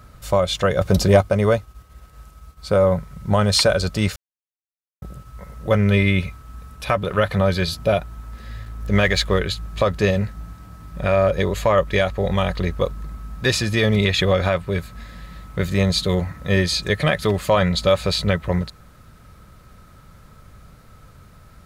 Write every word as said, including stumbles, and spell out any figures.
fires straight up into the app anyway. So mine is set as a default. When the tablet recognises that the Megasquirt is plugged in, uh, it will fire up the app automatically. But this is the only issue I have with with the install, is it connects all fine and stuff, that's no problem.